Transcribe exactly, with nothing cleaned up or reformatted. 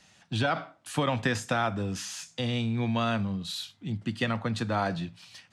Já foram testadas em humanos, em pequena quantidade,